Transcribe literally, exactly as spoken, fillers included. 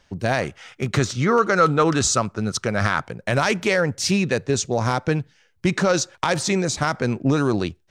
day, because you're going to notice something that's going to happen. And I guarantee that this will happen because I've seen this happen literally